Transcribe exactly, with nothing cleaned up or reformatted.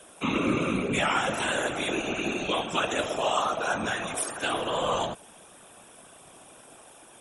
بعذاب وقد خاب من افترى.